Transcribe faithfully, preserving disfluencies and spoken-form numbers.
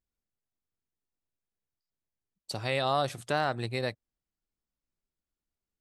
صحيح، اه شفتها قبل كده.